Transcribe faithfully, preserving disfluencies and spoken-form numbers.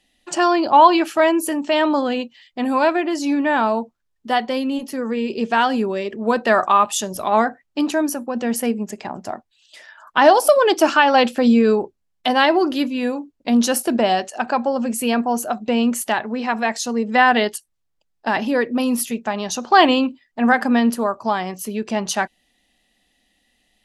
telling all your friends and family and whoever it is you know that they need to reevaluate what their options are in terms of what their savings accounts are. I also wanted to highlight for you, and I will give you in just a bit, a couple of examples of banks that we have actually vetted uh, here at Main Street Financial Planning and recommend to our clients so you can check